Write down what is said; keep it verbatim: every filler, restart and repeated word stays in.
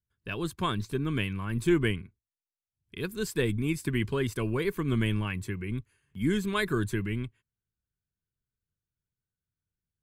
that was punched in the mainline tubing. If the stake needs to be placed away from the mainline tubing, use microtubing